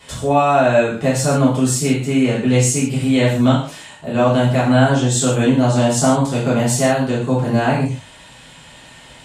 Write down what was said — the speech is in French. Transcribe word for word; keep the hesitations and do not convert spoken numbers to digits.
Trois euh, personnes ont aussi été blessées grièvement lors d'un carnage survenu dans un centre commercial de Copenhague.